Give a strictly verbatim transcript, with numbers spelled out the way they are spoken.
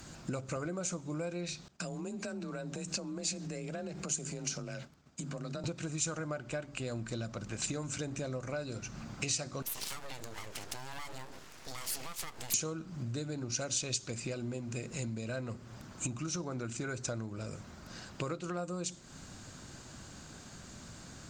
Los problemas oculares aumentan durante estos meses de gran exposición solar y por lo tanto es preciso remarcar que aunque la protección frente a los rayos es aconsejable durante todo el año, las gafas de sol deben usarse especialmente en verano, incluso cuando el cielo está nublado. Por otro lado, es